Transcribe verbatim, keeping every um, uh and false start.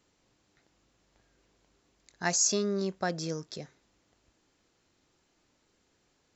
осенние поделки